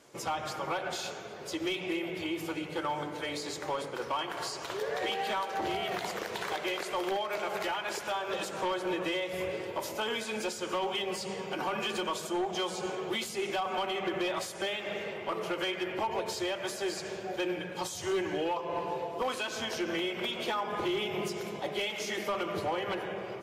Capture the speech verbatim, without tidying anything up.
Tax the rich to make them pay for the economic crisis caused by the banks. We campaigned against the war in Afghanistan that is causing the death of thousands of civilians and hundreds of our soldiers. We said that money would be better spent on providing public services than pursuing war. Those issues remain. We campaigned against youth unemployment.